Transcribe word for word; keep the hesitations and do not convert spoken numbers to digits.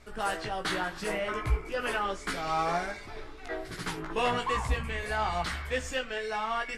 Called Champion Jade, give me no star. But dissimilar, dissimilar,